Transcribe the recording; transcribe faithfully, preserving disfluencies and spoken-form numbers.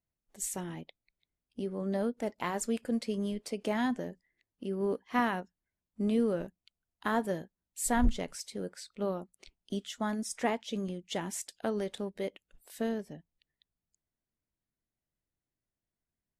the side. You will note that as we continue to gather, you will have newer, other subjects to explore, each one stretching you just a little bit further.